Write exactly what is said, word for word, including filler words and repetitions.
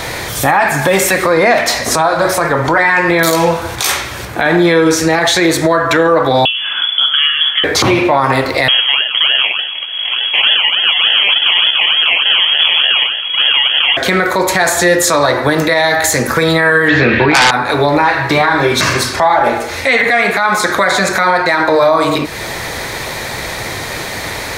That's basically it. So it looks like a brand new, unused, and actually is more durable. Tape on it and chemical tested, so like Windex and cleaners and bleach. Um, it will not damage this product. Hey, if you've got any comments or questions, comment down below. You can